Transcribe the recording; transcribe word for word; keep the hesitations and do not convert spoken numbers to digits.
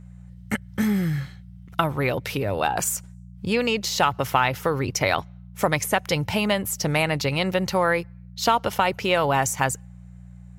A real P O S. You need Shopify for retail. From accepting payments to managing inventory, Shopify P O S has